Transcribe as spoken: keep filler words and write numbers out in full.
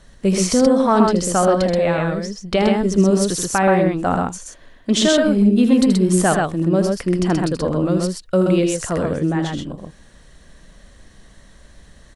They still haunt his solitary hours, damp his most aspiring thoughts, and show him even to himself in the most contemptible and most odious colors imaginable.